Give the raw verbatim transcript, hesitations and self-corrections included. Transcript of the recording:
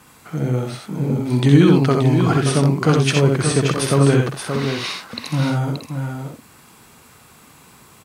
индивидуум, так говорит, сам каждый человек из себя представляет.